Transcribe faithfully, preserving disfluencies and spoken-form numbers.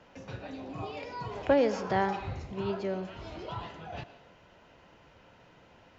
поезда видео